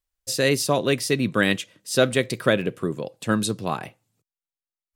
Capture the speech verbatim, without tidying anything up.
Say Salt Lake City branch, subject to credit approval. Terms apply.